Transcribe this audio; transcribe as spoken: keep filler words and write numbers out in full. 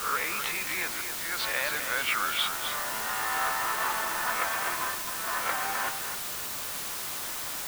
For A T V enthusiasts and adventurers.